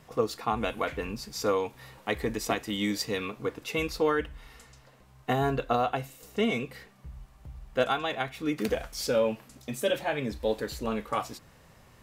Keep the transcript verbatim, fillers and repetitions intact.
close combat weapons, so I could decide to use him with the chainsword, and uh, I think that I might actually do that. So instead of having his bolter slung across his